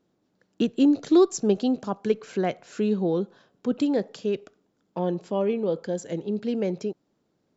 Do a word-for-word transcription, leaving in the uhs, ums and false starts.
it includes making public flat freehold putting a cap on foreign workers and implementing